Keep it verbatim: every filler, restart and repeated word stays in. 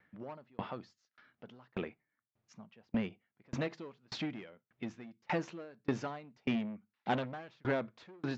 one of your hosts. But luckily, it's not just me, because next door to the studio is the Tesla design team and I managed to grab two of the